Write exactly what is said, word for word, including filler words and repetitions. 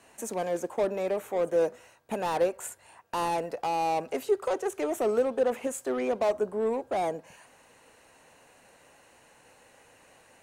when I was the coordinator for the Panatics. And um, if you could just give us a little bit of history about the group and